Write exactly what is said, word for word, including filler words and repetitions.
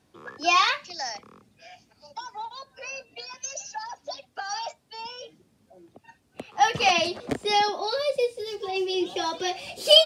Ja? Okay, so all our sisters are playing Baby Shark, but she